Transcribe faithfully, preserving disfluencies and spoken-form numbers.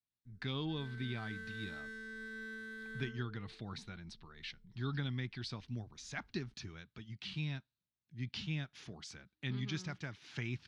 go of the idea that you're going to force that inspiration. You're going to make yourself more receptive to it, but you can't, you can't force it. And mm-hmm. you just have to have faith